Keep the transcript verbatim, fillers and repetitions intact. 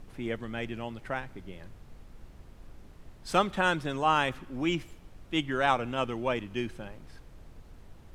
if he ever made it on the track again. Sometimes in life, we figure out another way to do things.